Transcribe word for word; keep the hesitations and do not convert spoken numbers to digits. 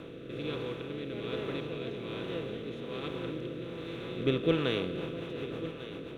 बिल्कुल नहीं।